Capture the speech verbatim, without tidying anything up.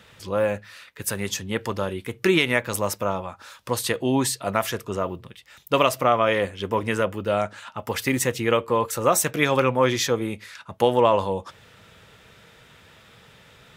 zlé, keď sa niečo nepodarí, keď príde nejaká zlá správa. Proste újsť a na všetko zabudnúť. Dobrá správa je, že Boh nezabudá a po štyridsiatich rokoch sa zase prihovoril Mojžišovi a povolal ho.